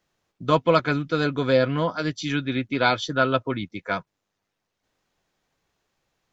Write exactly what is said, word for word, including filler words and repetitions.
Dopo la caduta del governo ha deciso di ritirarsi dalla politica.